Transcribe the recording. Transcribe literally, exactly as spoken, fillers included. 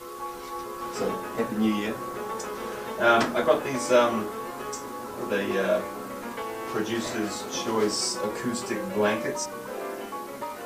So, Happy New Year. Um, I got these, um, the uh, Producer's Choice acoustic blankets.